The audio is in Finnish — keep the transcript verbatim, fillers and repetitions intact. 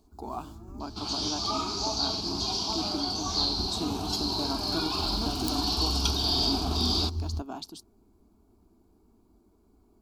vaikkapa eläkeliitto ry, tutkimuksen tai selvitysten perusteella täytyy olla iäkkäästä väestöstä